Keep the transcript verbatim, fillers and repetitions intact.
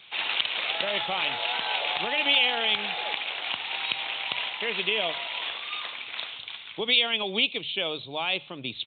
Very fine. We're going to be airing, here's the deal. We'll be airing a week of shows live from the